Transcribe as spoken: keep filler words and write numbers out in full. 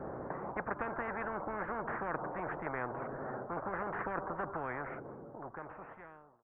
E, portanto, tem havido um conjunto forte de investimentos, um conjunto forte de apoios no campo social.